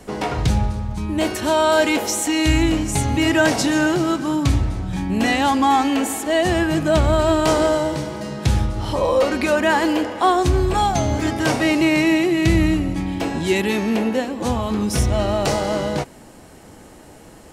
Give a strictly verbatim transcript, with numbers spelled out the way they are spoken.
Ne tarifsiz bir acı bu, ne yaman sevda. Hor gören anlardı beni, yerimde olsa.